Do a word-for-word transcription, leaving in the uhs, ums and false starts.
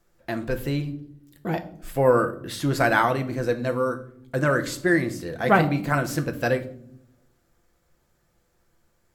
empathy right. for suicidality because I've never I've never experienced it. I right. can be kind of sympathetic